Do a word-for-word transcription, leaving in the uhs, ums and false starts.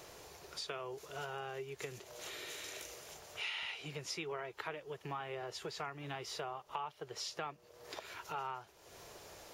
So uh, you can you can see where I cut it with my uh, Swiss Army knife saw off of the stump. Uh,